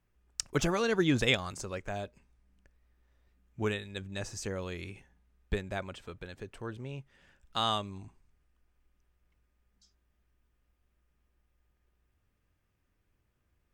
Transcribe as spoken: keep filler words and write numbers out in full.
which I really never used Aeon, so like that wouldn't have necessarily been that much of a benefit towards me. Um,